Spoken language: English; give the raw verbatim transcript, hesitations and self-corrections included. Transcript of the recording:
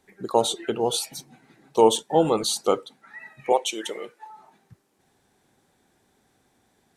because it was those omens that brought you to me.